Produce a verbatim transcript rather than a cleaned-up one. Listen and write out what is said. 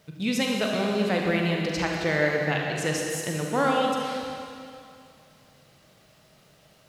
Using the only vibranium detector that exists in the world,